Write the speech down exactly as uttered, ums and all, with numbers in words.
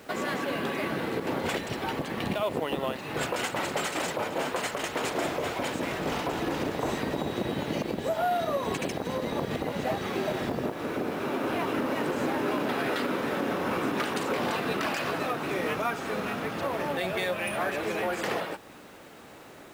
California line. Thank you.